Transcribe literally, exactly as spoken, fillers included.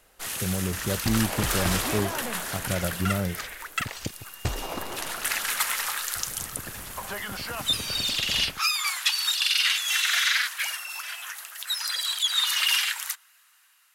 te moleste a ti que podamos pues, aclarar de una vez.